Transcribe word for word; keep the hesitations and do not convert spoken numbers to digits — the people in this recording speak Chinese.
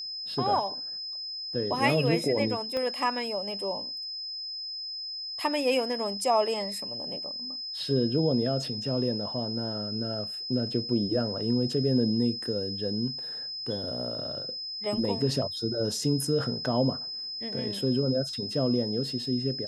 是的，哦，对。我还然后以为是如果你那种，就是他们有那种，他们也有那种教练什么的那种的吗？是，如果你要请教练的话，那那那就不一样了，因为这边的那个人的每个人工，小时的薪资很高嘛。对，所嗯嗯以如果你要请教练，尤其是一些比较